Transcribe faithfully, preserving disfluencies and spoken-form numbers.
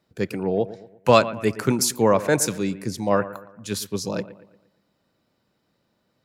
pick and roll, but they couldn't score offensively because Mark just was like,